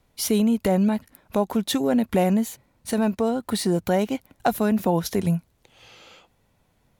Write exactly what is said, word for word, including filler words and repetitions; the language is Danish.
scene i Danmark, hvor kulturerne blandes, så man både kunne sidde og drikke og få en forestilling.